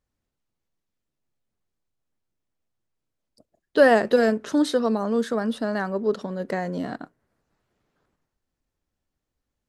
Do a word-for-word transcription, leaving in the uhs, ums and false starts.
对对，充实和忙碌是完全两个不同的概念。